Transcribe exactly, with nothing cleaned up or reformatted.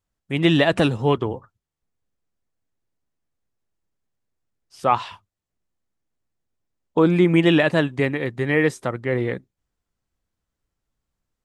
مين اللي قتل هودور؟ صح. قول لي مين اللي قتل دين... دينيريس تارجيريان؟